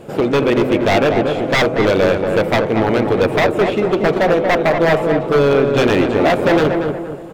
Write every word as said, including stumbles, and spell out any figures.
Sul de verificare, deci calculele se fac în momentul de față și după care etapa a doua sunt generice. Astfel